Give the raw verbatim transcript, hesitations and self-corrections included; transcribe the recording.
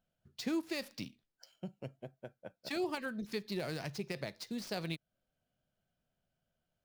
two fifty. two hundred fifty dollars. I take that back. two seventy.